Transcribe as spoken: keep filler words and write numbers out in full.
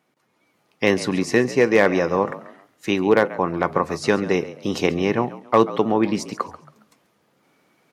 En su licencia de aviador figura con la profesión de ingeniero automovilístico.